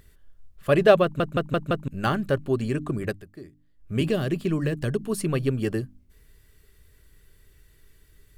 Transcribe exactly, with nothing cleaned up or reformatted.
ஃபரிதாபாத் நான் தற்போது இருக்கும் இடத்துக்கு மிக அருகிலுள்ள தடுப்பூசி மையம் எது?